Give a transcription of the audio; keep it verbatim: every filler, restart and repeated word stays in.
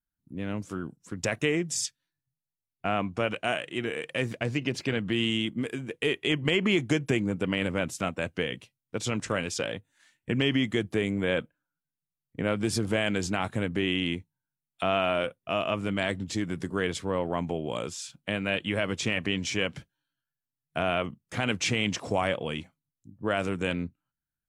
you know, for, for decades. Um, but uh, it, I, I think it's going to be, it, it may be a good thing that the main event's not that big. That's what I'm trying to say. It may be a good thing that, you know, this event is not going to be uh, uh, of the magnitude that the Greatest Royal Rumble was, and that you have a championship uh, kind of change quietly rather than